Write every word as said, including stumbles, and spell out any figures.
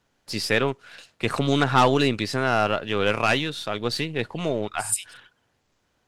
hechicero, que es como una jaula y empiezan a ra- llover rayos, algo así. Es como, ah, Sí,